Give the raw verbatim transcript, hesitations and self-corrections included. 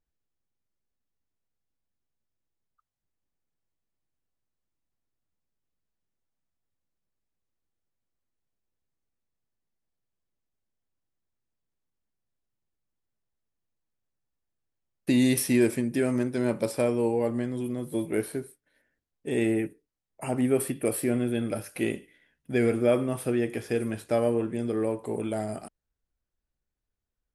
Sí, sí, definitivamente me ha pasado al menos unas dos veces. Eh, ha habido situaciones en las que de verdad no sabía qué hacer, me estaba volviendo loco, la